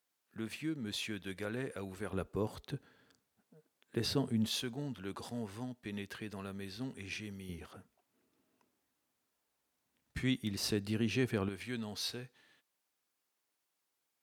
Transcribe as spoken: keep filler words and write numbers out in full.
Le vieux monsieur de Galais a ouvert la porte, laissant une seconde le grand vent pénétrer dans la maison et gémir. Puis il s'est dirigé vers le vieux Nancet,